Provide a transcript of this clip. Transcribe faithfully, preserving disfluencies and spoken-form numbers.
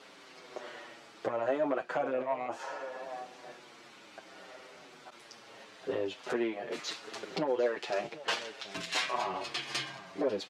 But I think I'm going to cut it off. It's pretty, it's an old air tank, um, but it's